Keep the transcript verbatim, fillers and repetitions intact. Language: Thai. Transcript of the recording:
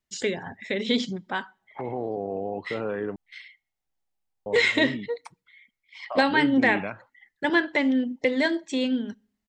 เสือเคยได้ยินปะโอ้โหเคยโอ้ยตอแล้วบได้มันแบบดีนะแล้วมันเป็นเป็นเรื่องจริง